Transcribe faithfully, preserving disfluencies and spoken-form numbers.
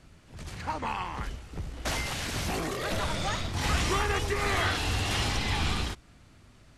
Come on! Grenadier!